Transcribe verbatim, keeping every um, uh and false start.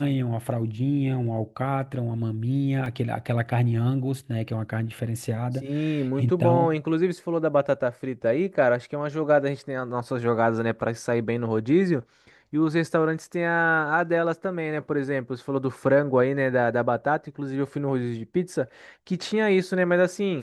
uma fraldinha, um alcatra, uma maminha, aquele, aquela carne Angus, né, que é uma carne diferenciada. Sim, muito bom. Então, Inclusive, você falou da batata frita aí, cara. Acho que é uma jogada, a gente tem as nossas jogadas, né, para sair bem no rodízio. E os restaurantes têm a, a delas também, né? Por exemplo, você falou do frango aí, né, da, da batata. Inclusive, eu fui no rodízio de pizza que tinha isso, né? Mas assim.